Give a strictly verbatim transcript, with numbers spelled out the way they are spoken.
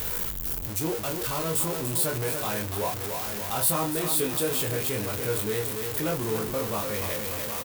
جو اٹھارہ سو انسٹھ میں قائم ہوا، آسام میں سلچر شہر کے مرکز میں کلب روڈ پر واقع ہے۔